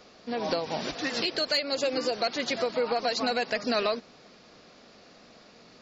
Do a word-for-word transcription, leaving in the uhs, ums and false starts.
w domu. I tutaj możemy zobaczyć i popróbować nowe technologie.